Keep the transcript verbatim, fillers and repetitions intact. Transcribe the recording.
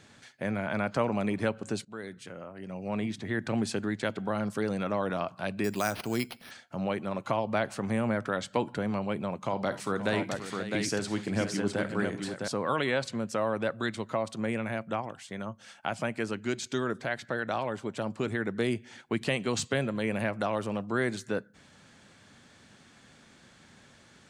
And, uh, and I told him I need help with this bridge. Uh, you know, one Easter here told me, said, reach out to Brian Freeling at R DOT. I did last week. I'm waiting on a call back from him. After I spoke to him, I'm waiting on a call back for a date. For a date. He says we can help you with that bridge. With that. So early estimates are that bridge will cost a million and a half dollars. You know, I think as a good steward of taxpayer dollars, which I'm put here to be, we can't go spend a million and a half dollars on a bridge that